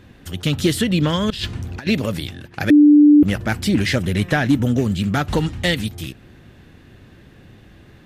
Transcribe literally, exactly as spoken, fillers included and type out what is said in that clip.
Africain qui est ce dimanche à Libreville. Avec la première partie, le chef de l'État Ali Bongo Ondimba comme invité.